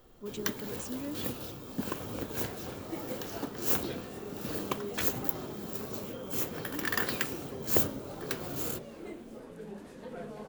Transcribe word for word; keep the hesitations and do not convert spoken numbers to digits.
Would you like a messenger?